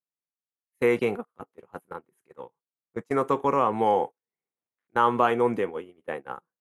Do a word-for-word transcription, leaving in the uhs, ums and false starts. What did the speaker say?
制限がかかってるはずなんですけど、うちのところはもう何杯飲んでもいいみたいな